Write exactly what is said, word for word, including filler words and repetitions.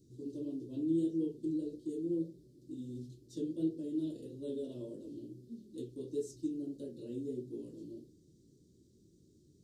కొంతమంది వన్ ఇయర్లో పిల్లలకి ఏమో ఈ చెంపల పైన ఎర్రగా రావడము, లేకపోతే స్కిన్ అంతా డ్రై అయిపోవడము,